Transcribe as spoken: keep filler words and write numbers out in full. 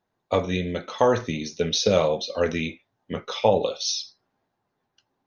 Of the McCarthys themselves are the McAuliffes.